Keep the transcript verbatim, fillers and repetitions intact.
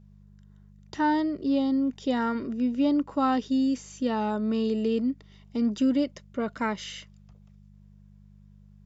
Tan Ean Kiam Vivien Quahe Seah Mei Lin and Judith Prakash